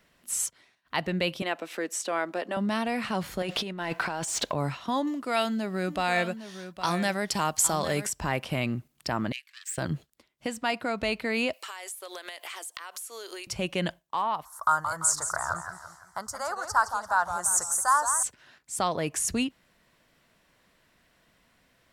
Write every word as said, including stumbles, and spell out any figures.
I've been baking up a fruit storm, but no matter how flaky my crust or homegrown the rhubarb, homegrown the rhubarb I'll never top Salt never... Lake's Pie King, Dominique Wilson. His micro bakery, Pies the Limit, has absolutely taken off on, on Instagram. Instagram. And today, and today we're, talking we're talking about, about his success, success Salt Lake Sweet,